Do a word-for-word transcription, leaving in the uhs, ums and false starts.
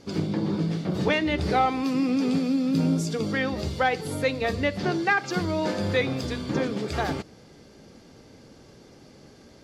When it comes to real right singing, it's a natural thing to do.